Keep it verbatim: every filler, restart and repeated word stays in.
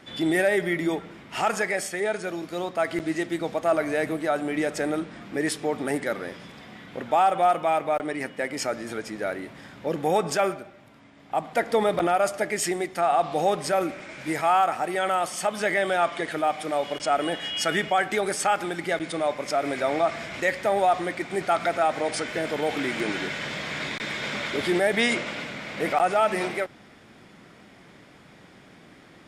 कि मेरा ये वीडियो हर जगह शेयर ज़रूर करो ताकि बीजेपी को पता लग जाए, क्योंकि आज मीडिया चैनल मेरी सपोर्ट नहीं कर रहे हैं और बार बार बार बार मेरी हत्या की साजिश रची जा रही है। और बहुत जल्द, अब तक तो मैं बनारस तक ही सीमित था, अब बहुत जल्द बिहार, हरियाणा, सब जगह मैं आपके खिलाफ चुनाव प्रचार में सभी पार्टियों के साथ मिलकर अभी चुनाव प्रचार में जाऊंगा। देखता हूँ आप में कितनी ताकत है, आप रोक सकते हैं तो रोक लीजिए मुझे, क्योंकि मैं भी एक आज़ाद हिंद के